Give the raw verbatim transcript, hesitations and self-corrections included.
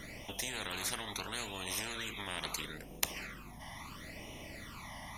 motiva a realizar un torneo con Jody Martin.